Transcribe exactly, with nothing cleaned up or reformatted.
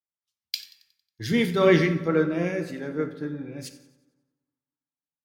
Juif d'origine polonaise, il avait obtenu l'inscription